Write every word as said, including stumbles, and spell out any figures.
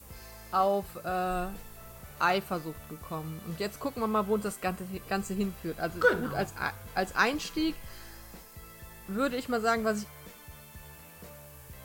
auf äh, Eifersucht gekommen. Und jetzt gucken wir mal, wo uns das Ganze, Ganze hinführt. Also genau. Gut, als, als Einstieg würde ich mal sagen, was ich